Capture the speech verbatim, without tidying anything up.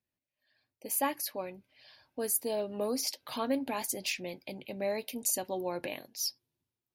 The saxhorn was the most common brass instrument in American Civil War bands.